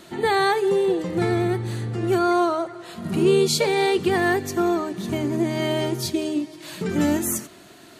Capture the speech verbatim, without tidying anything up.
نایمه یا پیش گتو که چی رس